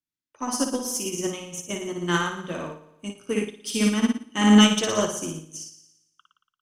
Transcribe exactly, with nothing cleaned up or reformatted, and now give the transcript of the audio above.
Possible seasonings in the naan dough include cumin and nigella seeds.